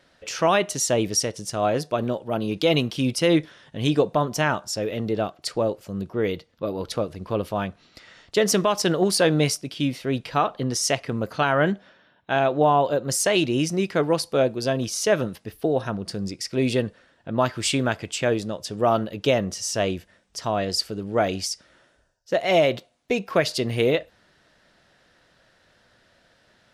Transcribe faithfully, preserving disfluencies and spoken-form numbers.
Tried to save a set of tyres by not running again in Q two, and he got bumped out, so ended up twelfth on the grid. Well, well twelfth in qualifying. Jenson Button also missed the Q three cut in the second McLaren, uh, while at Mercedes, Nico Rosberg was only seventh before Hamilton's exclusion, and Michael Schumacher chose not to run again to save tyres for the race. So Ed, big question here.